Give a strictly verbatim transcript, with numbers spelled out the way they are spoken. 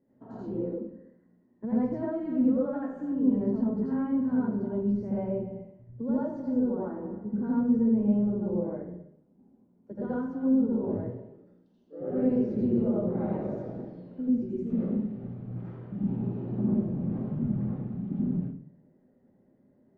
to you. And I tell you, you will not see me until the time comes when you say, Blessed is the one who comes in the name of the Lord. The gospel of the Lord. Praise to you, O Christ. Please be seated.